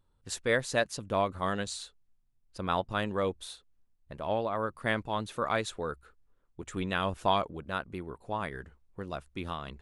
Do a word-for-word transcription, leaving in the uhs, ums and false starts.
The spare sets of dog harness, some alpine ropes, and all our crampons for ice work, which we now thought would not be required, were left behind.